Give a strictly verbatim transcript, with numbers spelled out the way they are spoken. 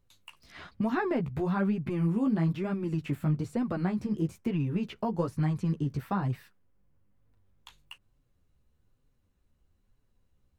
Muhammad Buhari bin rule Nigerian military from December nineteen eighty-three reach August nineteen eighty-five.